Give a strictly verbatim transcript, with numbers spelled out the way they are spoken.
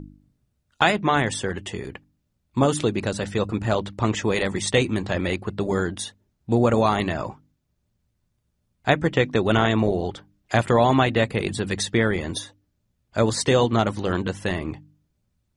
I admire certitude, mostly because I feel compelled to punctuate every statement I make with the words, "But what do I know?" I predict that when I am old, after all my decades of experience, I will still not have learned a thing.